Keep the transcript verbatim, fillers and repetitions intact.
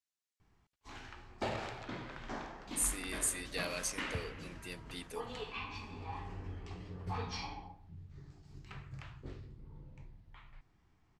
Sí, sí, ya va siendo un tiempito.